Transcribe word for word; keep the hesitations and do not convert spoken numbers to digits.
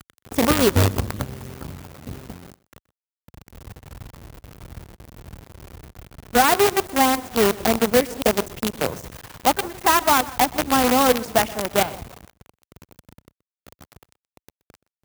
Senang gitu. Thriving in its landscape and diversity of its peoples. Welcome to Travelog's Ethnic Minority Special again.